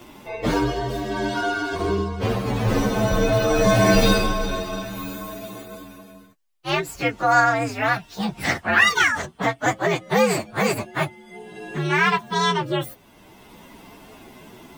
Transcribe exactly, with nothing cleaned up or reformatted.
Hamster ball is rocking. What, what, what, what is it? What is it? What? I'm not a fan of your...